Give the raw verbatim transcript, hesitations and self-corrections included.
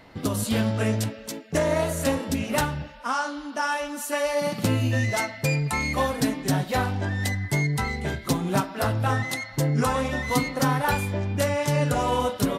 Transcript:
Siempre te servirá, anda enseguida, córrete allá, que con la plata lo encontrarás del otro